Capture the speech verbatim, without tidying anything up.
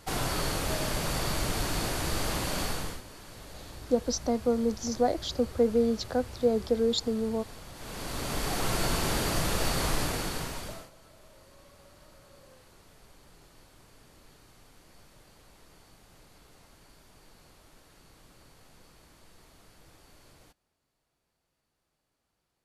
Я поставила на дизлайк, чтобы проверить, как ты реагируешь на него.